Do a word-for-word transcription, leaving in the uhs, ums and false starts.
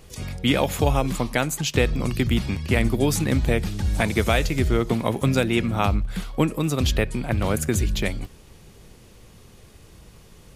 wie auch Vorhaben von ganzen Städten und Gebieten, die einen großen Impact, eine gewaltige Wirkung auf unser Leben haben und unseren Städten ein neues Gesicht schenken.